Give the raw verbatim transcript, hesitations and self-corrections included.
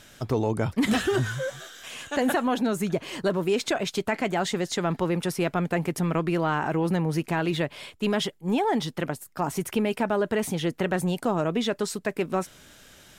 A to loga. Ten sa možno zíde. Lebo vieš čo, ešte taká ďalšia vec, čo vám poviem, čo si ja pamätám, keď som robila rôzne muzikály, že ty máš nielen, že treba klasický make-up, ale presne, že treba z niekoho robíš a to sú také vlastne